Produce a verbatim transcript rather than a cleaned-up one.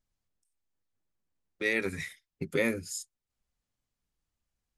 Verde. Y pues,